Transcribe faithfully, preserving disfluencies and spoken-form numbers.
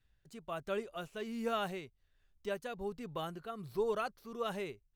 ची पातळी असह्य आहे. त्याच्या भोवती बांधकाम जोरात सुरू आहे.